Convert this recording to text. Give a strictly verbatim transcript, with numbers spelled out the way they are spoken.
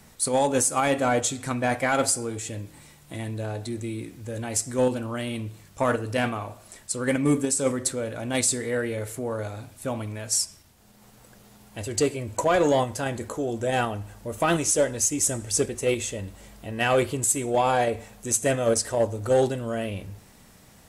So all this iodide should come back out of solution and uh, do the, the nice golden rain part of the demo. So we're going to move this over to a, a nicer area for uh, filming this. After taking quite a long time to cool down, we're finally starting to see some precipitation, and now we can see why this demo is called the Golden Rain.